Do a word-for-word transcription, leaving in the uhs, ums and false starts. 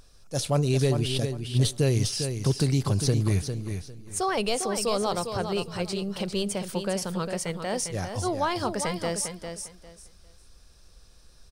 That's one area That's one which the minister is, is totally concerned with. with. So I guess so also I guess a lot of public lot hygiene of campaigns have focused on hawker centres. Yeah. So why hawker centres?